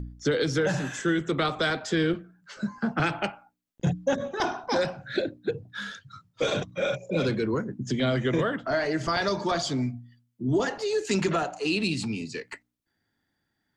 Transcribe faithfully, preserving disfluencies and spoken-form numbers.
Is there, is there some truth about that too? Another good word. It's another good word. All right, your final question. What do you think about eighties music?